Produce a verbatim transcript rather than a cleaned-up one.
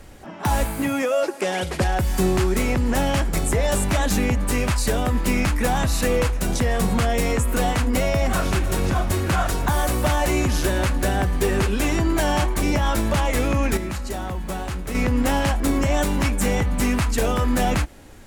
От Нью-Йорка до Турина, где, скажи, девчонки краше, чем в моей стране. От Парижа до Берлина я пою лишь чао бамбина. Нет нигде девчонок